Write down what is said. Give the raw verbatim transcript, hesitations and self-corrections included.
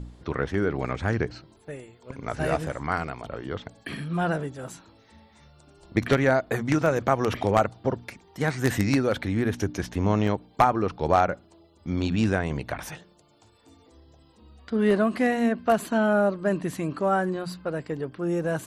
Tú resides en Buenos Aires. Sí, Buenos Una ciudad Aires. hermana, maravillosa. Maravillosa. Victoria, viuda de Pablo Escobar, ¿por qué te has decidido a escribir este testimonio, Pablo Escobar, mi vida y mi cárcel? Tuvieron que pasar veinticinco años para que yo pudiera